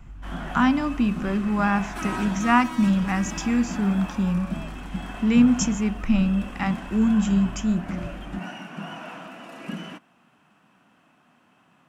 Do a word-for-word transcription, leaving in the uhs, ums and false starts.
I know people who have the exact name as Teo Soon Kim, Lim Chiziping, and Oon Jin Teik.